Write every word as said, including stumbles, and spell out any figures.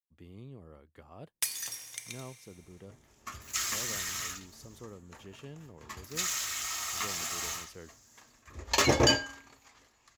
being or a god? No, said the Buddha. Well then, are you some sort of magician or wizard? Again, the Buddha answered,